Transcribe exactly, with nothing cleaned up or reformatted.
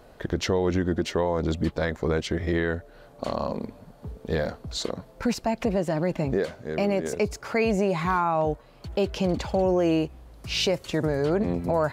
could control what you could control and just be thankful that you're here. Um, yeah, so. Perspective is everything. Yeah, it And really it's, is. it's crazy how it can totally shift your mood mm-hmm. or